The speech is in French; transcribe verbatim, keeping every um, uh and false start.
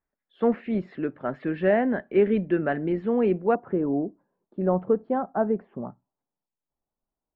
Son fils, le prince Eugène, hérite de Malmaison et Bois-Préau, qu'il entretient avec soin.